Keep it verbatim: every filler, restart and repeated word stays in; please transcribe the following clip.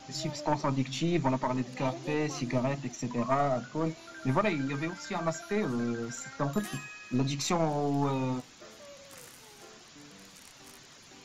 substances addictives, on a parlé de café, cigarettes, et cetera, alcool. Mais voilà, il y avait aussi un aspect, euh, c'était en fait l'addiction au... Euh,